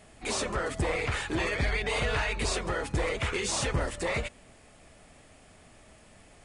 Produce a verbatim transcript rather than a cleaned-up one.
It's your birthday. Live every day like it's your birthday. It's your birthday.